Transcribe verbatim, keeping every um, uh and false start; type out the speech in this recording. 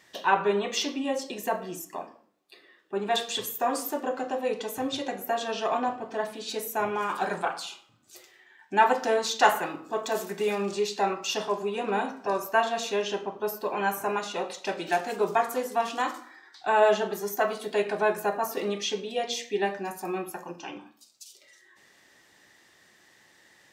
aby nie przybijać ich za blisko. Ponieważ przy wstążce brokatowej czasami się tak zdarza, że ona potrafi się sama rwać. Nawet z czasem, podczas gdy ją gdzieś tam przechowujemy, to zdarza się, że po prostu ona sama się odczepi. Dlatego bardzo jest ważne, żeby zostawić tutaj kawałek zapasu i nie przebijać szpilek na samym zakończeniu.